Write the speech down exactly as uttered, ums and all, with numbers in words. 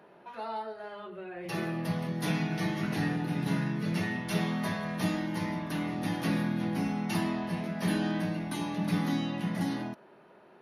all over you.